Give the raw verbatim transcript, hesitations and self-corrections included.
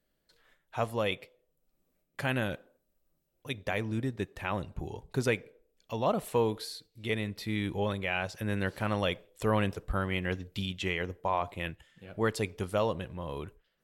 have like kind of like diluted the talent pool. Because like a lot of folks get into oil and gas and then they're kind of like thrown into Permian or the D J or the Bakken, yeah. where it's like development mode.